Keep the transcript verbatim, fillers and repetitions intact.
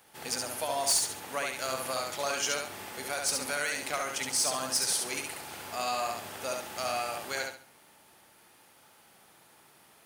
is in a fast rate of uh, closure. We've had some very encouraging signs this week uh, that uh, we're